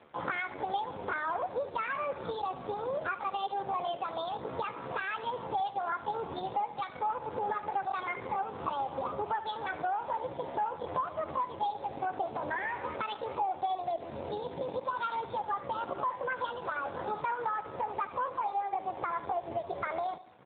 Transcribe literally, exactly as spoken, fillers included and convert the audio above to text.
Raça mensal e garantir, assim, através de um planejamento, que as falhas sejam atendidas de acordo com uma programação prévia. O governador solicitou que todas as providências fossem tomadas para que o convênio existisse e que a garantia do acesso fosse uma realidade. Então, nós estamos acompanhando as instalações dos equipamentos